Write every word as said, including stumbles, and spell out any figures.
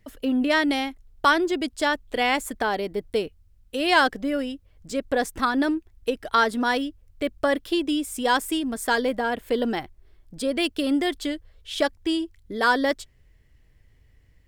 of India ने पंज बिच्चा त्रै सितारे दित्ते, एह् आखदे होई जे प्रस्थानम इक आजमाई ते परखी दी सियासी मसालेदार फिल्म ऐ जेह्‌दे केंद्र च शक्ति, लालच